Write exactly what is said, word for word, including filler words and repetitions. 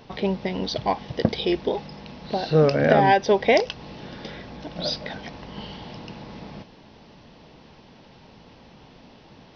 knocking things off the table, but Sorry, that's um, okay. Uh,